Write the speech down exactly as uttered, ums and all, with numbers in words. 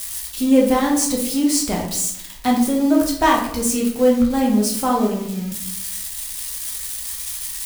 He advanced a few steps and then looked back to see if Gwynplaine was following him.